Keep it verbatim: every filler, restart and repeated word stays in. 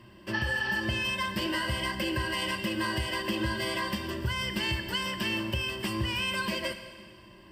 Primavera, primavera, primavera, primavera.